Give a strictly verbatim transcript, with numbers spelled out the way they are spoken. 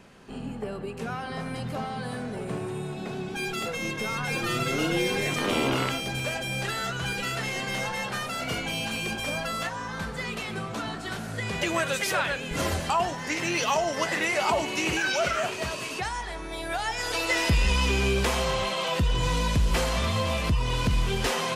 They'll be calling me, calling me. They'll be calling me. He went to shot. Oh, D D. Oh, what did he? Oh, D D. What?